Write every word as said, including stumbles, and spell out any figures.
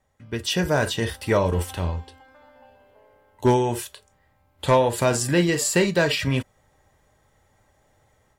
به چه وجه اختیار افتاد؟ گفت تا فضله صیدش می